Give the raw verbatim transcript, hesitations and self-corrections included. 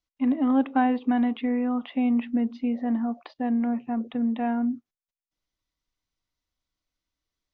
An ill-advised managerial change mid-season helped send Northampton down.